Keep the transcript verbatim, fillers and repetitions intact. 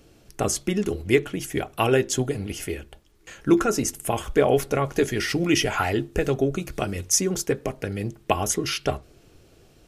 dass Bildung wirklich für alle zugänglich wird. Lukas ist Fachbeauftragte für schulische Heilpädagogik beim Erziehungsdepartement Basel-Stadt.